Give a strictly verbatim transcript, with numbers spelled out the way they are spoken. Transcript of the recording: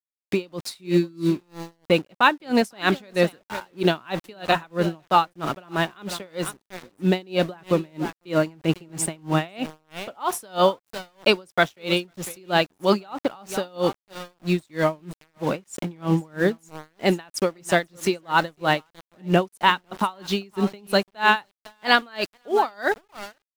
be able to think, if I'm feeling this way, I'm sure there's, uh, you know, I feel like I have original thoughts and all, but I'm like, I'm sure there's many a Black woman feeling and thinking the same way. But also, it was frustrating to see, like, well, y'all could also use your own voice and your own words. And that's where we start to see a lot of, like, notes app apologies and things like that. And I'm like, or